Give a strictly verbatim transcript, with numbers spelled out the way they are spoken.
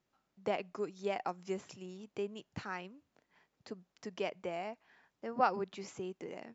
that good yet obviously they need time to to get there then what would you say to them